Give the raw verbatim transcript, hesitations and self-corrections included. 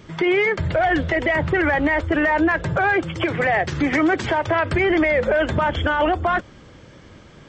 Deyib öz dedəsil və nəsillərinə öz küfrə gücümüz çata bilməyib öz başınalığı baş...